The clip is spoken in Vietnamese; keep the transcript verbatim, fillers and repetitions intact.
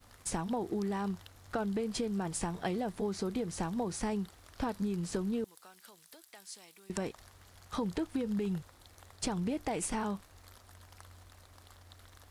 sáng màu u lam, còn bên trên màn sáng ấy là vô số điểm sáng màu xanh, thoạt nhìn giống như một con khổng tước đang xòe đuôi vậy. Khổng tước Viêm Bình. Chẳng biết tại sao